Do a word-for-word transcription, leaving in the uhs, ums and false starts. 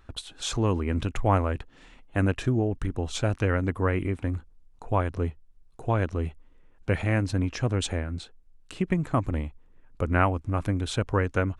slowly into twilight, and the two old people sat there in the gray evening, quietly, quietly, their hands in each other's hands, keeping company, but now with nothing to separate them